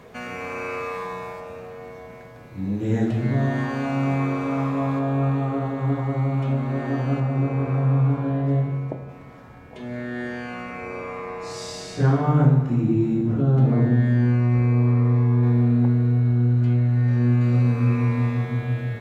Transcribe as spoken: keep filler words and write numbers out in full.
शांति